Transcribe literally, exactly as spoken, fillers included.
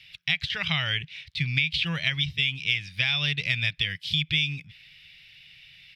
extra hard to make sure everything is valid and that they're keeping